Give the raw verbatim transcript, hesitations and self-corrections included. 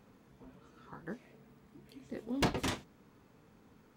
Harder. That one.